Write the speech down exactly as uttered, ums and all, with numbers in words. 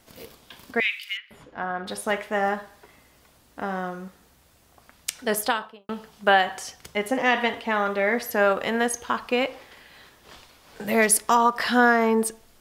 grandkids, um, just like the um, the stocking, but it's an advent calendar. So in this pocket, there's all kinds